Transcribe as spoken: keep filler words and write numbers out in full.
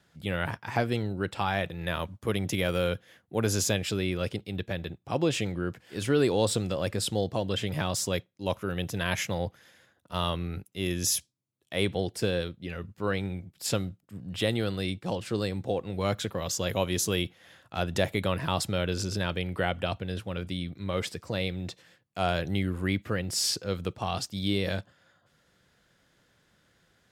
you know, having retired and now putting together what is essentially like an independent publishing group is really awesome that like a small publishing house like Locked Room International um, is able to, you know, bring some genuinely culturally important works across. Like obviously uh, the Decagon House Murders has now been grabbed up and is one of the most acclaimed uh, new reprints of the past year.